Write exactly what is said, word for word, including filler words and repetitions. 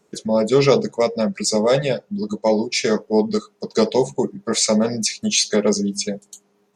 Молодежи адекватное образование, благополучие, отдых, подготовку и профессионально-техническое развитие.